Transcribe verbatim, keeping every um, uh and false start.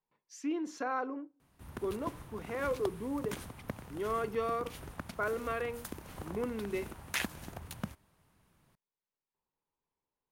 Sine Saloum ko nokku heewɗo duuɗe Niodior, Palmarin, Moundé.